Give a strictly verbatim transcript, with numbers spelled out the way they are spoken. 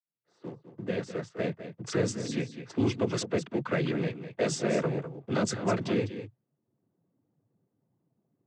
ДСС, ЦСС, Служба безпеки України, ес ер о, Нацгвардія.